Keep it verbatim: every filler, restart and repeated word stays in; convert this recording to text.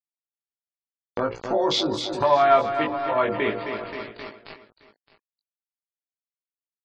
But forces tire bit by bit.